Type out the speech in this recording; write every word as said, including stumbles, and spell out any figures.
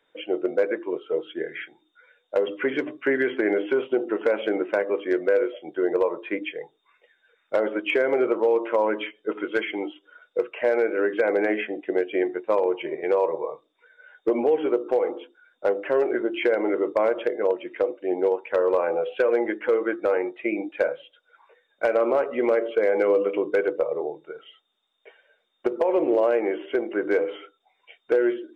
of the Medical Association. I was pre previously an assistant professor in the Faculty of Medicine doing a lot of teaching. I was the chairman of the Royal College of Physicians of Canada Examination Committee in Pathology in Ottawa. But more to the point, I'm currently the chairman of a biotechnology company in North Carolina selling a COVID nineteen test. And I might, you might say I know a little bit about all of this. The bottom line is simply this. There is